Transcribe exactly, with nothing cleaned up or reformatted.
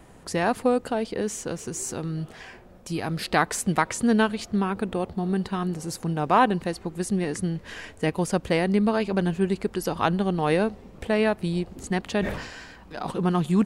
sehr erfolgreich ist. Es ist ähm, die am stärksten wachsende Nachrichtenmarke dort momentan. Das ist wunderbar, denn Facebook, wissen wir, ist ein sehr großer Player in dem Bereich. Aber natürlich gibt es auch andere neue Player wie Snapchat, auch immer noch YouTube.